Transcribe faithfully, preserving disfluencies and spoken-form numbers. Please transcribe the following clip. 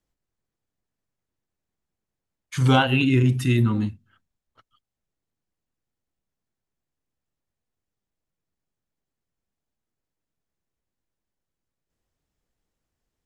Tu vas hé- hériter, non mais.